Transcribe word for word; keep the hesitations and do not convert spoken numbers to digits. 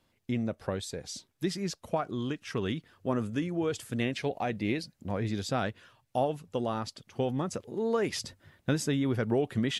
in the process. This is quite literally one of the worst financial ideas, not easy to say, of the last twelve months at least. Now, this is the year we've had Royal Commission